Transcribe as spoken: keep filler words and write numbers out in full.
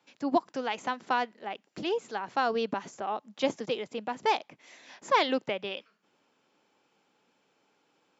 to walk to like some far like place lah, far away bus stop, just to take the same bus back. So I looked at it.